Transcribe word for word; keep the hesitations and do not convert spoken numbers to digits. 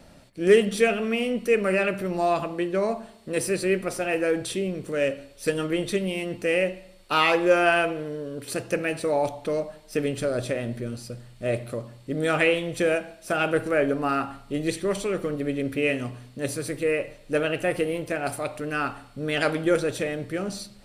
leggermente magari più morbido, nel senso che io passerei dal cinque se non vince niente al um, sette virgola cinque otto se vince la Champions. Ecco, il mio range sarebbe quello, ma il discorso lo condivido in pieno, nel senso che la verità è che l'Inter ha fatto una meravigliosa Champions,